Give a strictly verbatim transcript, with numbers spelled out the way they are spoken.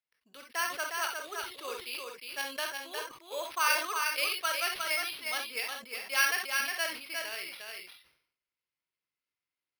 दुट्टा सबसे ऊंच चोटी संदकपू ओ फारूक एक पर्वत श्रेणी मध्य उद्यानक भीतर स्थित अछि।